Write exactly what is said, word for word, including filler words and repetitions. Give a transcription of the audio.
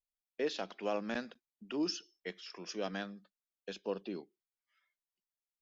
És actualment d'ús exclusivament esportiu.